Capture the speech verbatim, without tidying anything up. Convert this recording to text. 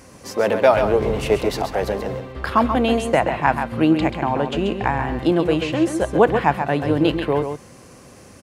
where the Belt and Road initiatives are present in. Companies that have green technology and innovations would have a unique role.